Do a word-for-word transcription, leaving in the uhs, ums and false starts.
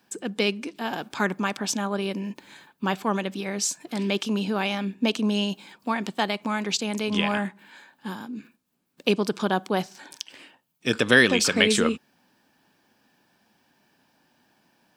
a big uh, part of my personality in my formative years and making me who I am, making me more empathetic, more understanding, yeah. more um, able to put up with. At the very least, crazy. It makes you a